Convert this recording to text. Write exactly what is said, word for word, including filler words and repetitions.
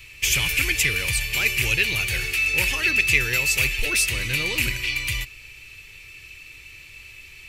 Softer materials like wood and leather, or harder materials like porcelain and aluminum.